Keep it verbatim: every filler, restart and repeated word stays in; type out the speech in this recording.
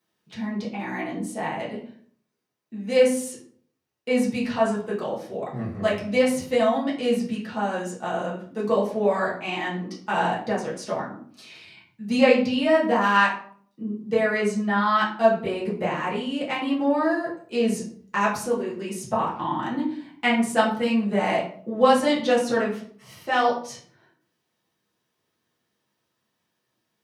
turned to Aaron and said, this is because of the Gulf War. Mm-hmm. Like, this film is because of the Gulf War and uh, Desert Storm. The idea that there is not a big baddie anymore is absolutely spot on, and something that wasn't just sort of felt